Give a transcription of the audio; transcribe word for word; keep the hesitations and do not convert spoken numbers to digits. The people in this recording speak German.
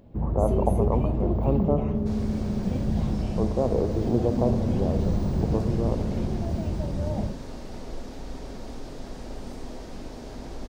Da ist auch mein Onkel ein Panther. Und ja, der ist mega klein zu sein, muss man so sagen.